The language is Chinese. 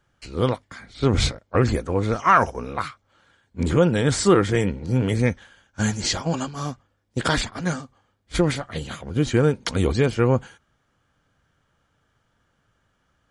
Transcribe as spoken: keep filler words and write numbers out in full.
值了，是不是？而且都是二婚了。你说你人四十岁，你没事，哎，你想我了吗？你干啥呢？是不是？哎呀，我就觉得有些时候。